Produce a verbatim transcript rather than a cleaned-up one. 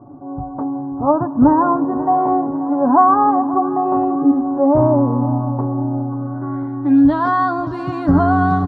Oh, this mountain is too high for me to face, and I'll be home.